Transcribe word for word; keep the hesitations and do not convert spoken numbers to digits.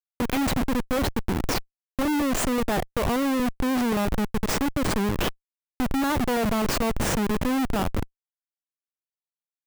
One may say that for all your enthusiasm for the supersonic, you cannot go about solving the same dream problem.